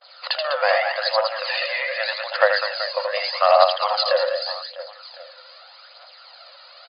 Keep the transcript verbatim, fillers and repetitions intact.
to remain as one of the few visible traces of these last monasteries.